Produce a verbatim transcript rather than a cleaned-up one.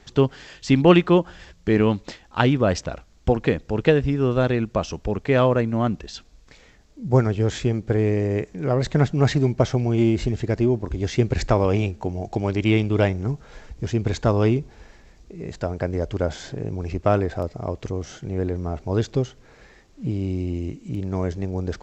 Esto simbólico, pero ahí va a estar. ¿Por qué? ¿Por qué ha decidido dar el paso? ¿Por qué ahora y no antes? Bueno, yo siempre... La verdad es que no ha, no ha sido un paso muy significativo porque yo siempre he estado ahí, como, como diría Indurain, ¿no? Yo siempre he estado ahí, he estado en candidaturas eh, municipales a, a otros niveles más modestos y, y no es ningún desconocido.